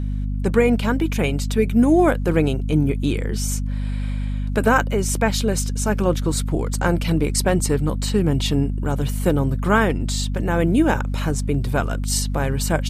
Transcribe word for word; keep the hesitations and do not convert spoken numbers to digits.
The brain can be trained to ignore the ringing in your ears. But that is specialist psychological support and can be expensive, not to mention rather thin on the ground. But now a new app has been developed by a research